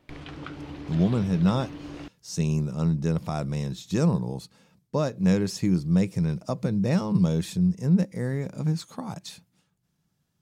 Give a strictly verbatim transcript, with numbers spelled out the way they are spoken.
The woman had not seen the unidentified man's genitals, but noticed he was making an up and down motion in the area of his crotch.